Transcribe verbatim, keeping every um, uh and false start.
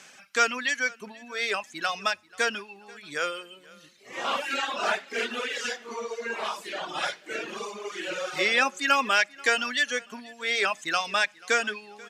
quenouille, je coule et enfilant ma quenouille. Et enfilant ma quenouille, je coule, enfilant ma quenouille. Et enfilant ma quenouille, je coule et enfilant ma quenouille.